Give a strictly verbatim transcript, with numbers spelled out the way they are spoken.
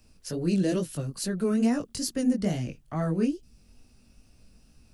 So we little folks are going out to spend the day, are we?